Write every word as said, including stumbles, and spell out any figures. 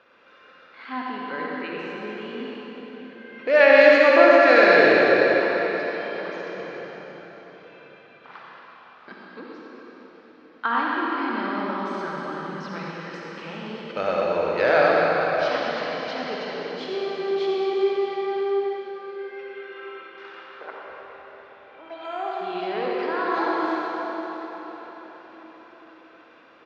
Happy birthday, sweetie. Hey, it's my birthday! Where's my present? Oops. I think I know a little someone who's ready for some cake. Uh, well, yeah. Chugga chugga chugga chugga choo choo. Here it comes.